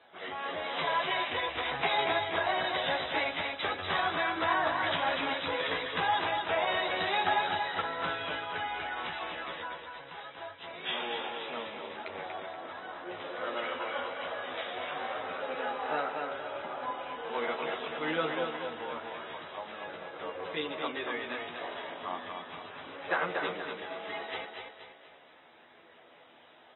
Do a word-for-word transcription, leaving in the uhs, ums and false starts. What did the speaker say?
뭐 이렇게 돌려서 스페인이 경기도에 있는 땀땀